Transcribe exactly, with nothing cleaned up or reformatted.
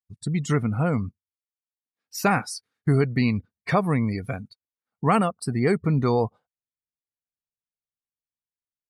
to be driven home. Sass, who had been covering the event, ran up to the open door